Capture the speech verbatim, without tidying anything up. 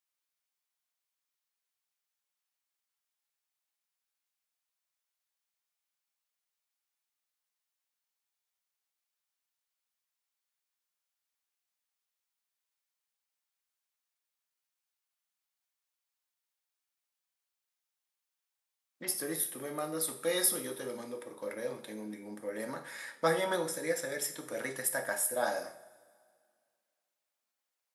Listo, listo. Tú me mandas su peso, yo te lo mando por correo, no tengo ningún problema. Más bien me gustaría saber si tu perrita está castrada.